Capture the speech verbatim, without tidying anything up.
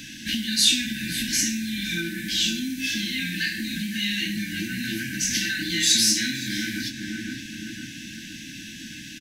Puis bien sûr, forcément, le pigeon qui est la co-idée avec le parce qu'il y a social.